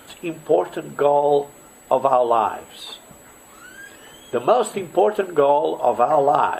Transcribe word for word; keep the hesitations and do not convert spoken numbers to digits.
important goal of our lives. The most important goal of our lives